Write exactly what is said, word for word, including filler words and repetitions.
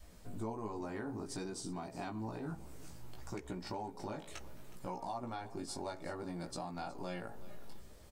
go to a layer. Let's say this is my M layer. Click Control click. It will automatically select everything that's on that layer.